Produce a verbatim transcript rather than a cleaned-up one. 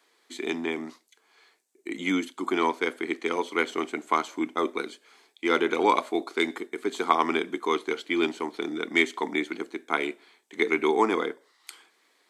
and um, used cooking oil for hotels, restaurants and fast food outlets. He added, a lot of folk think if it's a harm in it because they're stealing something that most companies would have to pay to get rid of anyway.